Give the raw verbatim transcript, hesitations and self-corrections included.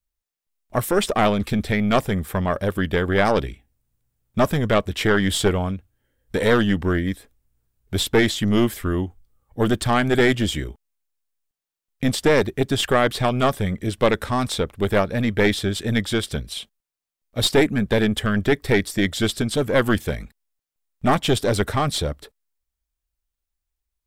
Our first island contained nothing from our everyday reality. Nothing about the chair you sit on, the air you breathe, the space you move through, or the time that ages you. Instead, it describes how nothing is but a concept without any basis in existence, a statement that in turn dictates the existence of everything, not just as a concept,